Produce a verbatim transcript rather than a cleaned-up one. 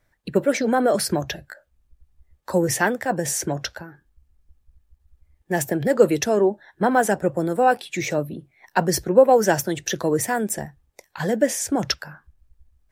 i poprosił mamę o smoczek. Kołysanka bez smoczka. Następnego wieczoru mama zaproponowała Kiciusiowi, aby spróbował zasnąć przy kołysance, ale bez smoczka.